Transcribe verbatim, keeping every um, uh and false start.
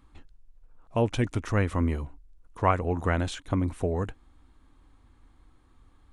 "I'll take the tray from you," cried Old Grannis, coming forward.